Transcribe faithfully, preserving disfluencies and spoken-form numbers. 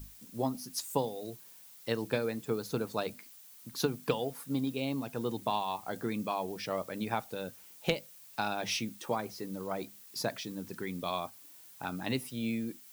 once it's full, it'll go into a sort of like sort of golf mini game, like a little bar, a green bar will show up, and you have to hit uh, shoot twice in the right section of the green bar. Um, and if you